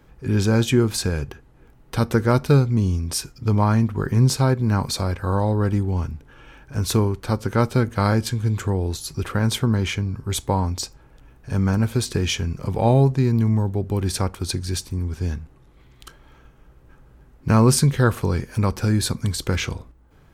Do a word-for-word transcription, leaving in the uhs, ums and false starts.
It is as you have said. Tathagata means the mind where inside and outside are already one, and so Tathagata guides and controls the transformation, response, and manifestation of all the innumerable bodhisattvas existing within. Now listen carefully, and I'll tell you something special.